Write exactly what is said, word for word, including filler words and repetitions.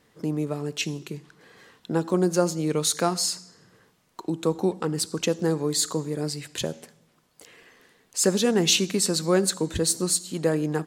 válečníky. Nakonec zazní rozkaz k útoku a nespočetné vojsko vyrazí vpřed. Sevřené šíky se s vojenskou přesností dají